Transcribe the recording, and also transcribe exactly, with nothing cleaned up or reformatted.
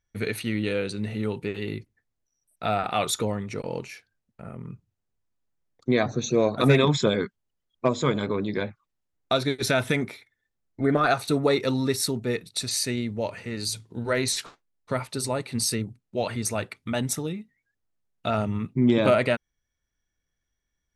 a few years, and he'll be uh, outscoring George. Um, yeah, for sure. I, I mean, think, also, oh, sorry, no, go on, you go. I was going to say, I think we might have to wait a little bit to see what his racecraft is like and see what he's like mentally. Um, yeah. But again,